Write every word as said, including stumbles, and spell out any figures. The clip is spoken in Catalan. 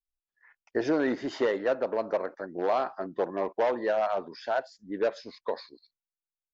És un edifici aïllat de planta rectangular entorn al qual hi ha adossats diversos cossos.